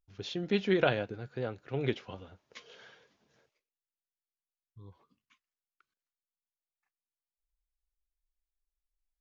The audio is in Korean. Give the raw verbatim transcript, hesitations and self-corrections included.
뭐 신비주의라 해야 되나? 그냥 그런 게 좋아, 난. 어,